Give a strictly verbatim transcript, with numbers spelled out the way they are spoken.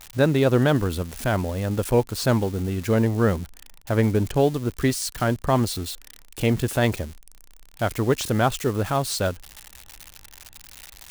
Then the other members of the family and the folk assembled in the adjoining room, having been told of the priest's kind promises, came to thank him. After which the master of the house said,